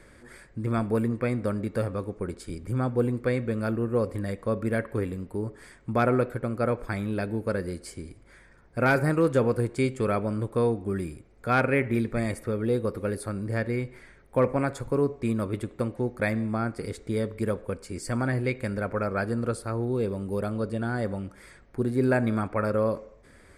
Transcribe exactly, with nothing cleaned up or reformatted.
धीमा बोलिंग पर दंडित होगाकू पड़ी। धीमा बोलिंग पर बेंगालुरु अधिनायक विराट कोहली को बारह लाख टंकार फाइन लागू करा जायछि। राजधानी जबत होइछि चोरा बंधुक और गुली। कार रे डील पर आसथिबा बेले गतकाली संध्यारे कल्पना छकरू तीन अभियुक्तों को क्राइम ब्रांच एसटीएफ गिरफ्त करछि। सेमाने हेले केन्द्रापड़ा राजेन्द्र साहू एवं गौरांग जेना एवं पुरी जिला निमापड़ार